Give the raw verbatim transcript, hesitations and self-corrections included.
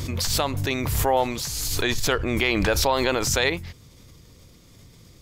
something from a certain game. That's all I'm gonna say.